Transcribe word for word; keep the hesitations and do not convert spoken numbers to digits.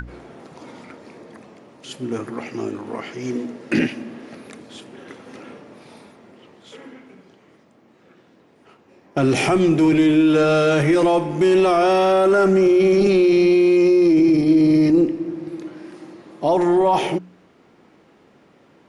بسم الله الرحمن الرحيم الحمد لله رب العالمين الرحمن